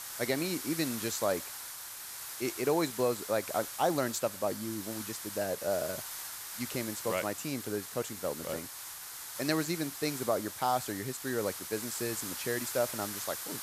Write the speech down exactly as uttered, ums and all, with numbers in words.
Like, I mean, even just like, it, it always blows. Like, I, I learned stuff about you when we just did that. Uh, you came and spoke right. to my team for the coaching development right. thing. And there was even things about your past or your history or like your businesses and the charity stuff. And I'm just like, holy